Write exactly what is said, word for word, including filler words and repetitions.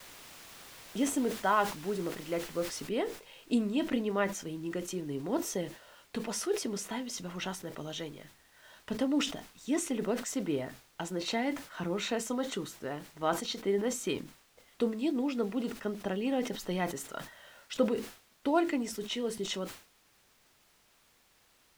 Если мы так будем определять любовь к себе и не принимать свои негативные эмоции, то, по сути, мы ставим себя в ужасное положение. Потому что если любовь к себе означает хорошее самочувствие двадцать четыре на семь, то мне нужно будет контролировать обстоятельства, чтобы только не случилось ничего